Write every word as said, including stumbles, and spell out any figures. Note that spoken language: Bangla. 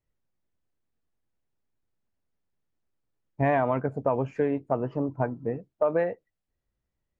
হ্যাঁ, আমার কাছে তো অবশ্যই সাজেশন থাকবে। তবে